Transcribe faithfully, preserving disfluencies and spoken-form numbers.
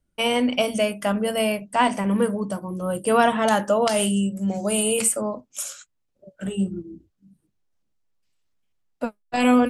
En el de cambio de carta, no me gusta cuando hay que barajar la toa y mover eso. Horrible. Pero